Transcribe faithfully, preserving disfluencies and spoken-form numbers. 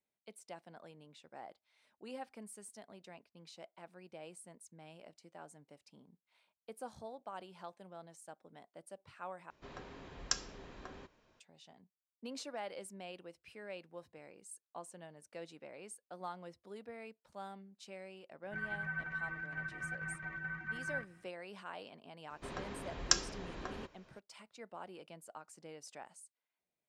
It's definitely Ningxia Red. We have consistently drank Ningxia every day since May of two thousand fifteen. It's a whole body health and wellness supplement that's a powerhouse nutrition. Ningxia Red is made with pureed wolfberries, also known as goji berries, along with blueberry, plum, cherry, aronia, and pomegranate juices. These are very high in antioxidants that boost immunity and protect your body against oxidative stress.